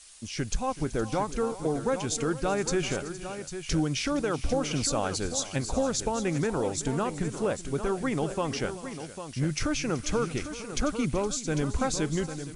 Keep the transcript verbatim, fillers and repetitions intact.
should talk with their doctor or registered dietitian to ensure their portion sizes and corresponding minerals do not conflict with their renal function. Nutrition of turkey. Turkey boasts an impressive nutrition.